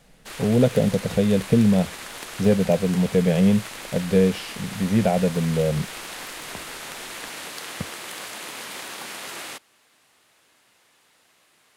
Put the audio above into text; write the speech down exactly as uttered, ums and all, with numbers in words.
ولك أن تتخيل كل ما زادت عدد المتابعين قديش بيزيد عدد ال